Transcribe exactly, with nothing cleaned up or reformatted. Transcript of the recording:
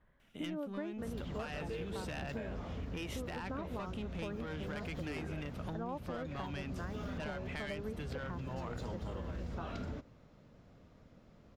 influenced by, as you said, a stack of fucking papers recognizing if only for a moment that our parents deserve more.